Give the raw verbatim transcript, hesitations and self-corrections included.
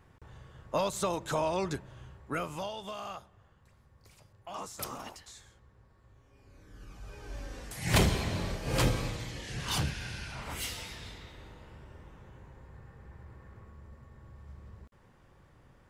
Also called Revolver Ocelot.